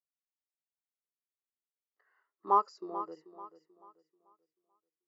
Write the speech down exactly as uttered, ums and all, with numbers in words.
макс модуль